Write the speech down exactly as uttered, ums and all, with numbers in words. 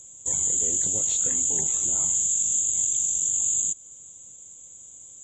We're going to watch them both now.